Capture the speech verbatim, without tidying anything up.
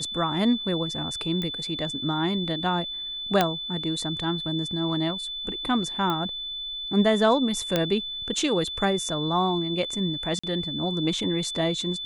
Brian, we always ask him because he doesn't mind, and I, well, I do sometimes when there's no one else, but it comes hard. And there's old Miss Furby, but she always prays so long and gets in the president and all the missionary stations,